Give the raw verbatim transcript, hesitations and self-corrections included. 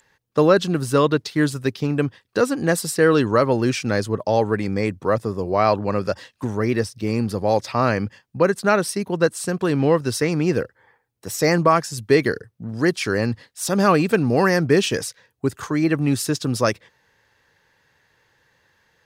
The Legend of Zelda Tears of the Kingdom doesn't necessarily revolutionize what already made Breath of the Wild one of the greatest games of all time, but it's not a sequel that's simply more of the same either. The sandbox is bigger, richer, and somehow even more ambitious, with creative new systems like